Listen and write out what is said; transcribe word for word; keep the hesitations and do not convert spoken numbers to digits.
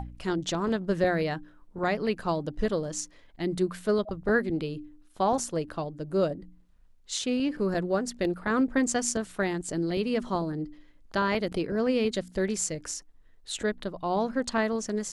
Count John of Bavaria, rightly called the Pitiless, and Duke Philip of Burgundy, falsely called the Good. She, who had once been Crown Princess of France and Lady of Holland, died at the early age of thirty-six, stripped of all her titles and estates.